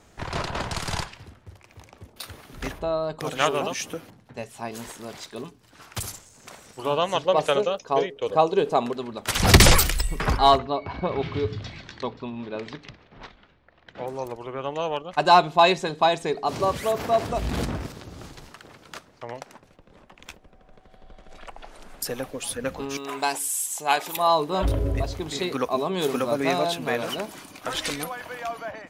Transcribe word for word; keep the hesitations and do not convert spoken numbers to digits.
Hatta koşuyor. Düştü. Dead Silence'la çıkalım. Burada adam var lan bir tane daha. Kal kaldırıyor tam burada burada. Ağzına okuyor. Soktum birazcık. Allah Allah burada bir adam daha vardı. Hadi abi fire sale fire sale atla atla atla atla. Tamam. Sele koş sele koş. Hmm, ben selfie'mi aldım. Başka bir şey Glo alamıyorum global zaten. Global wave açın beyler. Açtım mı?